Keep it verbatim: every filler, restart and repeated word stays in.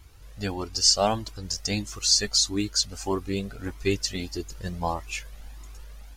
They were disarmed and detained for six weeks before being repatriated in March.